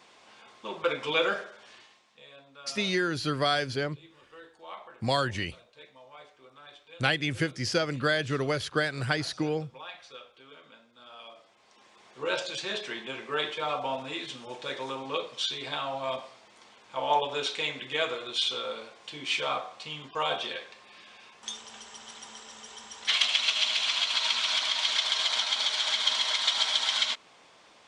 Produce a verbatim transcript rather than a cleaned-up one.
a little bit of glitter. And, uh, sixty years survives him. He was very cooperative. Margie. I'd take my wife to a nice dinner. nineteen fifty-seven graduate of West Scranton High School. Blanks up to him, and uh, the rest is history. He did a great job on these, and we'll take a little look and see how uh, how all of this came together, this uh, two-shop team project.